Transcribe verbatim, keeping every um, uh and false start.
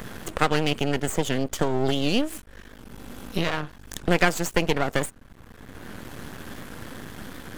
probably making the decision to leave. Yeah. Like, I was just thinking about this.